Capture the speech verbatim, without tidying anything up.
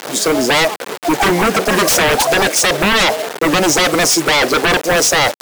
industrializar, e tem muita conexão. A gente tem que ser bem organizado na cidade. Agora com essa